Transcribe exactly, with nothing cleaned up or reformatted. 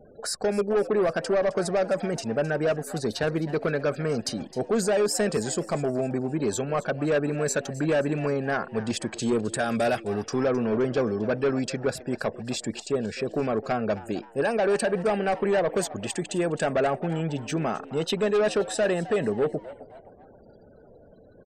Omuguwa okuli wakati w'abakozi ba gavumenti ne bannabyabufuzi ekyaviiriddeko ne gavumenti okuzzaayo ssente ezisukka mu buwumbi bubiri ez'omwaka bbiri abiri mu esatu bbiri abiri mu ena mu disitulikiti y'e Butambala. Olutuula luno olw'enjawulo lubadde luyitiddwa sipiika ku disitulikiti eno Sheikh Umar Lukangavve era nga lwetabiddwamu n'akulira abakozi ku disitulikiti y'e Butambala Nkunyingi Juma n'ekigendererwa ky'okusala empendo bw'oku